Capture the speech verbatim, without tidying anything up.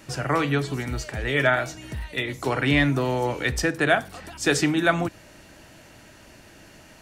desarrollo, subiendo escaleras, eh, corriendo, etcétera, se asimila mucho